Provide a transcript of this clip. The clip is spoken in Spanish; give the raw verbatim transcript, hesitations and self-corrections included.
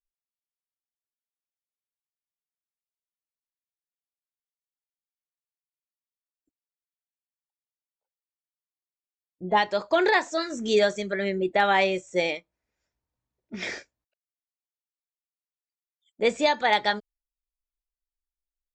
Datos. Con razón Guido siempre me invitaba a ese. Decía para cambiar.